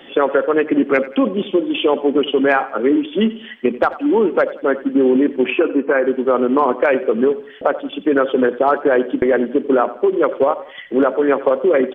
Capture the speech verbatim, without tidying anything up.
Si on fait connaître qu'il prend toutes dispositions pour que le sommet réussisse, les tapis rouges pratiquement qui déroulés pour chef d'État et de gouvernement en Caraïbes participer dans ce sommet ça que Haïti réalisé pour la première fois, pour la première fois tout Haïti